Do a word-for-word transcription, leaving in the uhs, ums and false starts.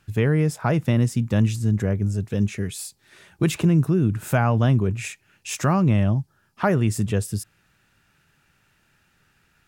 various high fantasy Dungeons and Dragons adventures, which can include foul language, strong ale, highly suggestive